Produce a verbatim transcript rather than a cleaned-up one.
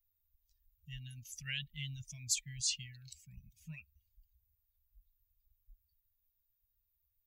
and then thread in the thumb screws here from the front.